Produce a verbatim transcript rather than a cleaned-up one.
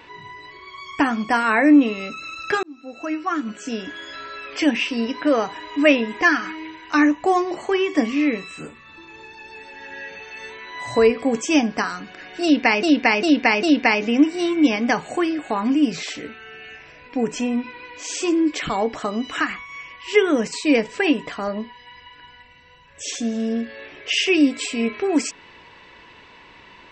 党的儿女更不会忘记，这是一个伟大而光辉的日子。回顾建党一百一百一百一百零一年的辉煌历史，不禁心潮澎湃，热血沸腾。其一是一曲不